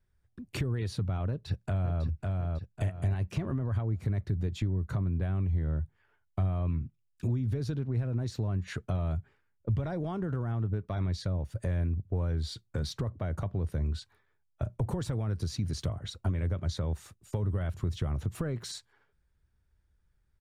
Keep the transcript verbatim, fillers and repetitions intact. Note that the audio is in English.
curious about it. Uh, uh, and I can't remember how we connected that you were coming down here. Um, we visited, we had a nice lunch, uh, but I wandered around a bit by myself and was uh, struck by a couple of things. Uh, of course, I wanted to see the stars. I mean, I got myself photographed with Jonathan Frakes.